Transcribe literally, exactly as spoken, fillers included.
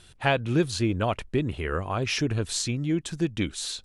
Had Livesey not been here, I should have seen you to the deuce.